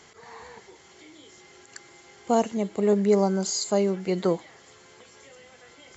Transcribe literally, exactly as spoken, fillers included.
парня полюбила на свою беду